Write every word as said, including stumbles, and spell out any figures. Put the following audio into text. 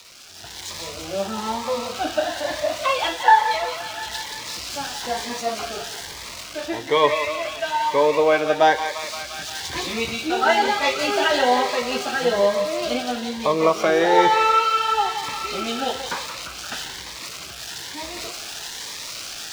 Ay, ang sayang. Go. Go all the way to the back. Ay, pag-isa kayo, pag-isa kayo. Ang laki.